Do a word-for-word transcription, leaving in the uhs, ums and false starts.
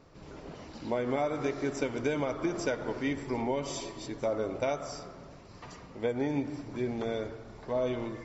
Mai mare decât să vedem atâția copii frumoși și talentați venind din Clujul